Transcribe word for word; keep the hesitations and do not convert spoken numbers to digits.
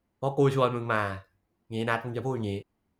เพราะกูชวนมึงมางี้นัดมึงจะพูดงี้